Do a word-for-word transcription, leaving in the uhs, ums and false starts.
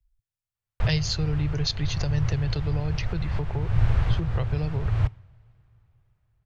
È il solo libro esplicitamente metodologico di Foucault sul proprio lavoro.